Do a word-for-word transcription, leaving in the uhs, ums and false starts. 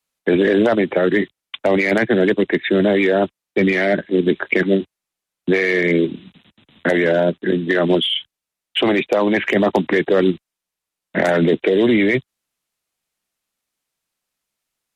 Es, es lamentable. La Unidad Nacional de Protección había, tenía el esquema de, había, digamos, suministrado un esquema completo al, al doctor Uribe,